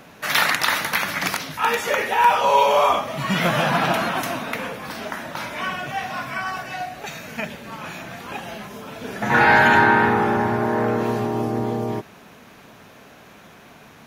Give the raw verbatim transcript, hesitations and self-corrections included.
安心家务。